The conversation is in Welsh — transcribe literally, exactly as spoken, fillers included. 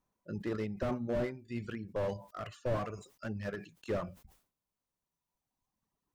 yn dilyn damwain ddifrifol ar ffordd yng Ngheredigion.